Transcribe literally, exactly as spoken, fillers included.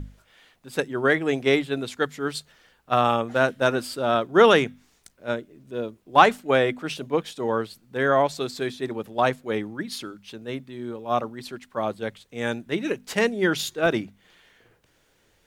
just that you're regularly engaged in the Scriptures. Um, that that is uh, really uh, the Lifeway Christian bookstores. They're also associated with Lifeway Research, and they do a lot of research projects. And they did a ten-year study